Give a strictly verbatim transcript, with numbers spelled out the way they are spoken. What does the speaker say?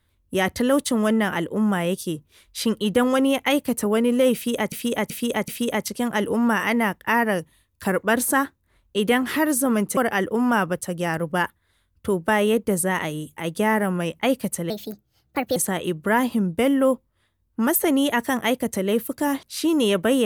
Ya talaucin wannan al'umma yake? Shin idan wani ya aikata wani laifi a fi a fi a fi a cikin al'umma ana ƙara karɓarsa? Idan har zamantakewar al'umma ba ta gyaru ba, to ba yadda za a yi a gyara mai aikata laifi. Farfesa Ibrahim Bello, masani akan aikata laifuka, shi ne ya bayyana.